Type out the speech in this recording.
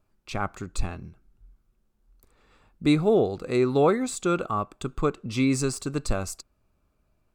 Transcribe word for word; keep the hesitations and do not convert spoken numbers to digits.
Chapter ten. Behold, a lawyer stood up to put Jesus to the test,